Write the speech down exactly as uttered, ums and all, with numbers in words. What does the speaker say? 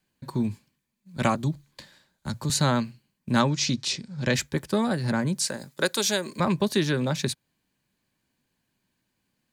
takú radu, ako sa naučiť rešpektovať hranice. Pretože mám pocit, že v našej